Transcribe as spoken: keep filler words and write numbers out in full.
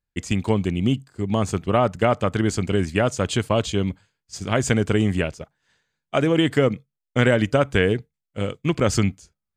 îi țin cont de nimic, m-am săturat, gata, trebuie să-mi trăiesc viața, ce facem? Hai să ne trăim viața. Adevărul e că, în realitate, nu prea sunt